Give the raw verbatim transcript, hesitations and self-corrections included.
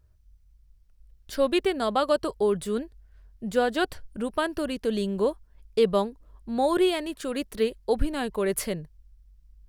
ছবিতে নবাগত অর্জুন, যজথ রূপান্তরিত লিঙ্গ এবং মৌরিয়ানি চরিত্রে অভিনয় করেছেন।